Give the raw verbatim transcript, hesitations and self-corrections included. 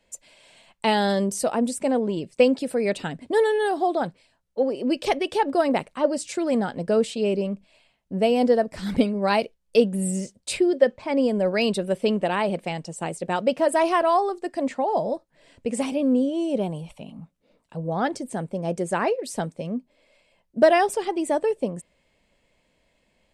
And so I'm just going to leave. Thank you for your time. No, no, no, no, hold on. We, we kept, they kept going back. I was truly not negotiating. They ended up coming right ex- to the penny in the range of the thing that I had fantasized about, because I had all of the control, because I didn't need anything. I wanted something. I desired something. But I also had these other things.